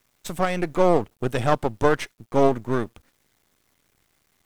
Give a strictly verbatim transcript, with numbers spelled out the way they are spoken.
diversify into gold with the help of Birch Gold Group.